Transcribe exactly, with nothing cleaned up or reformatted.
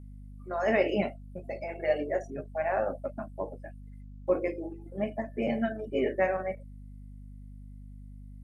no deberían, en realidad, si yo fuera doctor tampoco, o sea, porque tú me estás pidiendo a mí que yo te haga un